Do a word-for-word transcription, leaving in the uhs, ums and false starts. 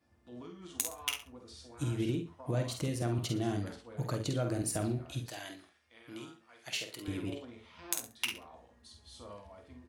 ibiri wagiteezamu kinaana okagibaganisamu itaano ni ashatu n'ebiri.